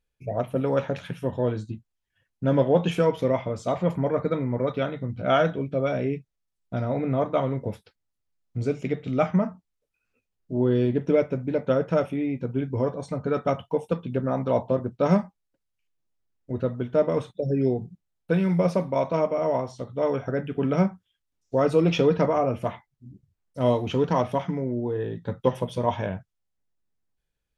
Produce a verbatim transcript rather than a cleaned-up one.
عارفه اللي هو الحاجات الخفيفه خالص دي. انا ما غوطتش فيها بصراحه، بس عارفه في مره كده من المرات يعني كنت قاعد قلت بقى ايه، انا هقوم النهارده اعمل لهم كفته. نزلت جبت اللحمه، وجبت بقى التتبيله بتاعتها، في تتبيله بهارات اصلا كده بتاعت الكفته بتتجاب من عند العطار، جبتها وتبلتها بقى وسبتها يوم. تاني يوم بقى صبعتها بقى وعصقتها والحاجات دي كلها، وعايز اقول لك شويتها بقى على الفحم. اه وشويتها على الفحم وكانت تحفه بصراحه يعني.